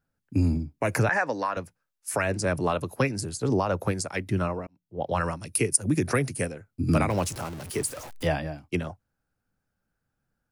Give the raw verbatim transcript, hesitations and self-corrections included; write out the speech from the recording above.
Mm. Right? Because I have a lot of friends. I have a lot of acquaintances. There's a lot of acquaintances I do not around, want around my kids. Like, we could drink together, mm. but I don't want you talking to my kids, though. Yeah, yeah. You know?